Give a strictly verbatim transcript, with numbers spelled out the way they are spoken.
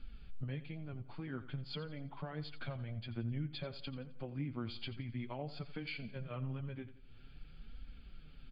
making them clear concerning Christ coming to the New Testament believers to be the all-sufficient and unlimited